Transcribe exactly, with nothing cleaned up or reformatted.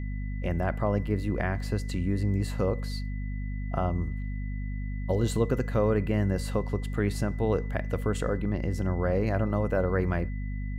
and that probably gives you access to using these hooks. Um, I'll just look at the code. Again, this hook looks pretty simple. It, the first argument is an array. I don't know what that array might be.